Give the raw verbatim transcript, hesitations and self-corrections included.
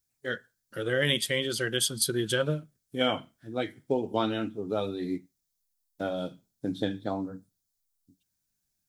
Here, are there any changes or additions to the agenda? Yeah, I'd like to pull the financials out of the uh, consent calendar.